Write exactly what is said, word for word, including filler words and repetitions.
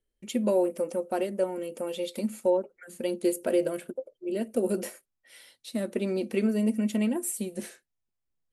Futebol, então tem o paredão, né? Então a gente tem foto na frente desse paredão, tipo, da família toda. Tinha primi- primos ainda que não tinha nem nascido.